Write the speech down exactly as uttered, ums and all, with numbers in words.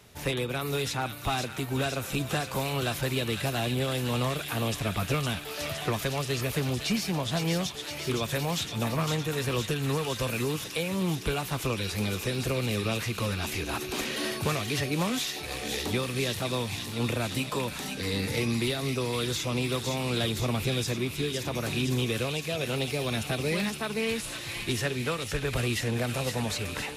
Celebrando esa particular cita con la feria de cada año en honor a nuestra patrona. Lo hacemos desde hace muchísimos años y lo hacemos normalmente desde el Hotel Nuevo Torreluz en Plaza Flores, en el centro neurálgico de la ciudad. Bueno, aquí seguimos. Jordi ha estado un ratico eh, enviando el sonido con la información de servicio. Ya está por aquí mi Verónica. Verónica, buenas tardes. Buenas tardes. Y servidor Pepe París, encantado como siempre.